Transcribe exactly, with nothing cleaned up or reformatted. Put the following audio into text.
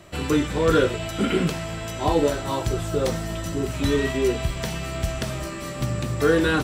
complete part of it. All that office stuff looks really good. Very nice